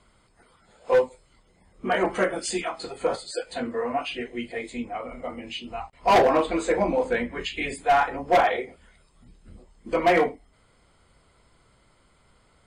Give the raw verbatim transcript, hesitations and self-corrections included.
of male pregnancy up to the first of September. I'm actually at week eighteen now, I don't know if I mentioned that. Oh, and I was going to say one more thing, which is that in a way, the male